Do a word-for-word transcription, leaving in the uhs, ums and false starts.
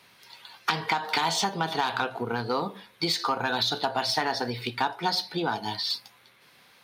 En cap cas s'admetrà que el corredor discórrega sota parcel·les edificables privades.